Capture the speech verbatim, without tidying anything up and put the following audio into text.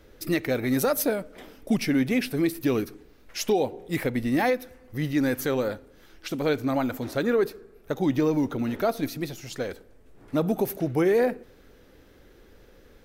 Некая организация, куча людей, что вместе делает, что их объединяет в единое целое, что позволяет нормально функционировать, какую деловую коммуникацию все вместе осуществляют. На буковку «Б»